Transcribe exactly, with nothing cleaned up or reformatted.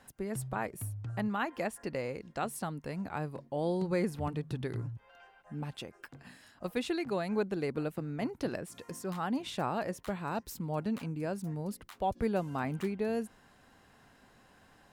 Be a spice. And my guest today does something I've always wanted to do. Magic. Officially going with the label of a mentalist, Suhani Shah is perhaps modern India's most popular mind readers.